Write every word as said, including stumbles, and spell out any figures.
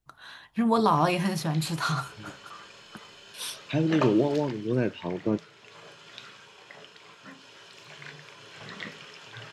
其实我姥姥也很喜欢吃糖。还有那种旺旺的牛奶糖，不知道